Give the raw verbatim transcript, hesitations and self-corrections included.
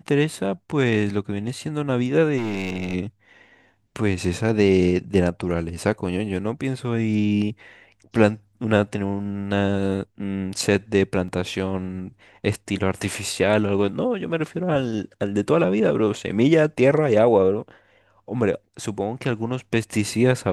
interesa pues lo que viene siendo una vida de, pues esa de, de naturaleza, coño. Yo no pienso ahí plan- una, tener una, un set de plantación estilo artificial o algo. No, yo me refiero al, al de toda la vida, bro. Semilla, tierra y agua, bro. Hombre, supongo que algunos pesticidas